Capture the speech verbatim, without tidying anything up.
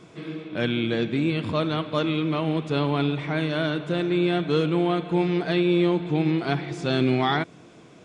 الذي خلق الموت والحياة ليبلوكم أيكم أحسن عملا